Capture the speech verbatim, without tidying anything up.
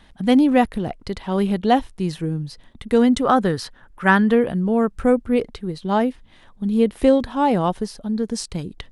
and then he recollected how he had left these rooms to go into others, grander and more appropriate to his life, when he had filled high office under the state.